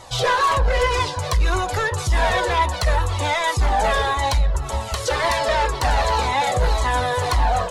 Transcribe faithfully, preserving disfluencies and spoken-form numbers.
Show it. You could turn back the hands of time. Turn back the hands of time.